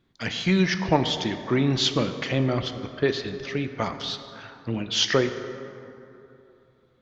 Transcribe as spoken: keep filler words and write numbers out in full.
A huge quantity of green smoke came out of the pit in three puffs and went straight